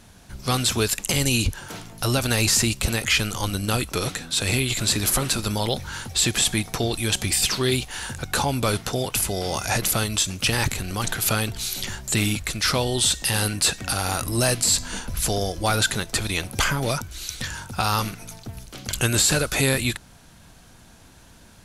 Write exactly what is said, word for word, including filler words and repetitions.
runs with any eleven A C connection on the notebook. So here you can see the front of the model, super speed port, U S B three, a combo port for headphones and jack and microphone, the controls and uh, L E Ds for wireless connectivity and power. Um, in the setup here, you